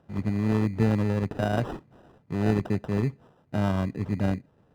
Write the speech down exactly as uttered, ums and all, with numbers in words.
You can really burn a lot of cash really quickly um, if you don't